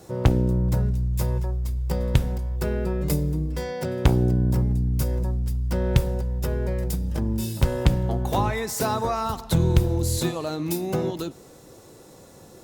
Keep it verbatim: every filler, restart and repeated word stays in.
On croyait savoir tout sur l'amour de